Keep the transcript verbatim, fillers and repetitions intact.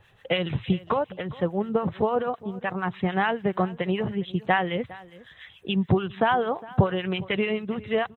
el FICOT, el segundo Foro Internacional de Contenidos Digitales, impulsado por el Ministerio de Industria